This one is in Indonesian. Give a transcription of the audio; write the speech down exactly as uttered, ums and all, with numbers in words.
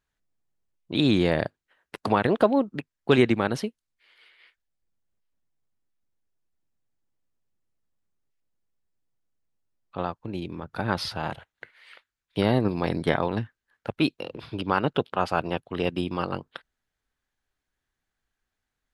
Iya. Kemarin kamu di- kuliah di mana sih? Kalau aku di Makassar. Ya lumayan jauh lah. Tapi eh, gimana tuh perasaannya kuliah di Malang?